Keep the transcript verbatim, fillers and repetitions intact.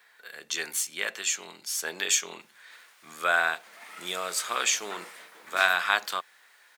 جنسیتشون، سنشون و نیازهاشون و حتی